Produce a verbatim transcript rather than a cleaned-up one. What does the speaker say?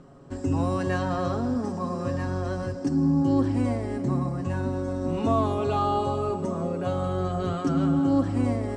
मौला मौला तू है मौला, मौला मौला तू है